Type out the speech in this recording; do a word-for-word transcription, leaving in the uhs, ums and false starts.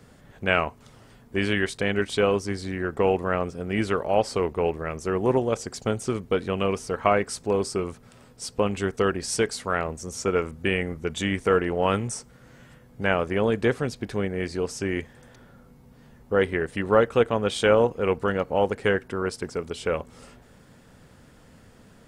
Now, these are your standard shells, these are your gold rounds, and these are also gold rounds. They're a little less expensive, but you'll notice they're high explosive Sponger thirty-six rounds instead of being the G thirty-ones. Now, the only difference between these you'll see right here. If you right click on the shell, it'll bring up all the characteristics of the shell.